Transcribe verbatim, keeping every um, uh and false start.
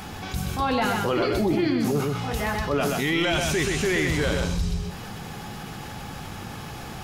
Hola. Hola. Uy. Hola. Hola. Las estrellas.